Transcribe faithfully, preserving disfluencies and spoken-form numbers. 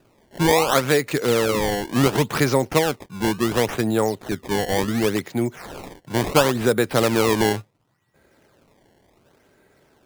avec euh, une représentante des, des enseignants qui est en ligne avec nous. Bonsoir Elisabeth Alain Moreno.